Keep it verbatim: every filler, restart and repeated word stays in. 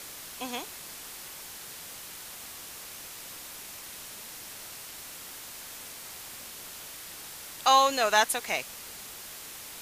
Mhm. Oh, no, that's okay.